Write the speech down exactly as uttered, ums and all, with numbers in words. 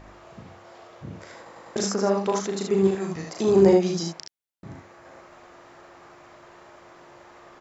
Рассказал то, что тебя не любит и ненавидит.